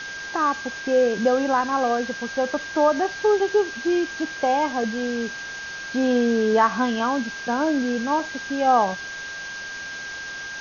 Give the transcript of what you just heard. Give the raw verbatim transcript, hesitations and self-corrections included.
Tá, porque de eu ir lá na loja, porque eu tô toda suja de, de, de terra, de, de arranhão, de sangue. Nossa, aqui, ó.